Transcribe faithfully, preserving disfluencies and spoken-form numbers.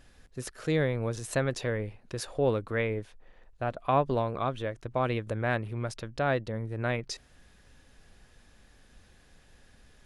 This clearing was a cemetery, this hole a grave, that oblong object the body of the man who must have died during the night.